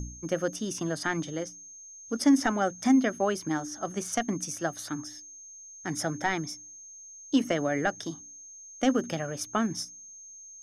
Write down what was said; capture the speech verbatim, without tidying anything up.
devotees in Los Angeles would send Samuel tender voicemails of the seventies love songs. And sometimes, if they were lucky, they would get a response.